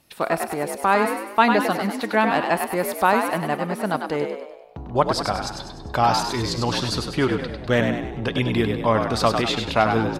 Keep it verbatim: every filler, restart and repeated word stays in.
For S B S Spice, find us on Instagram at S B S Spice and never miss an update. What is caste? Caste is notions of purity. When the Indian or the South Asian travel